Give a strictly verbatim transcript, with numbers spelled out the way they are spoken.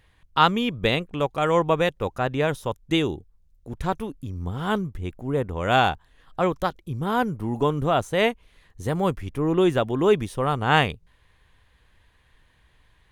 আমি বেংক লকাৰৰ বাবে টকা দিয়াৰ সত্ত্বেও কোঠাটো ইমান ভেঁকুৰে ধৰা আৰু তাত ইমান দুৰ্গন্ধ আছে যে মই ভিতৰলৈ যাবলৈ বিচৰা নাই।